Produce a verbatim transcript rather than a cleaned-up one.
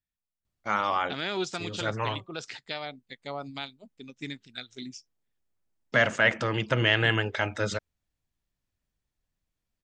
Ah, A mí vale. me gustan Sí, o mucho sea, las no. películas que acaban, que acaban mal, ¿no? Que no tienen final feliz. Perfecto, a mí también eh, me encanta esa.